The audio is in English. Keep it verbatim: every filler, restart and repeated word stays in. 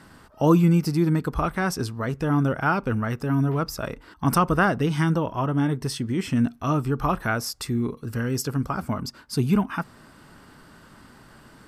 All you need to do to make a podcast is right there on their app and right there on their website. On top of that, they handle automatic distribution of your podcast to various different platforms. So you don't have